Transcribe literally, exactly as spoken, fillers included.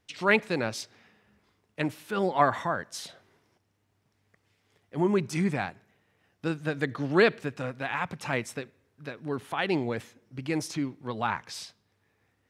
strengthen us, and fill our hearts. And when we do that, the, the, the grip that the, the appetites that, that we're fighting with begins to relax.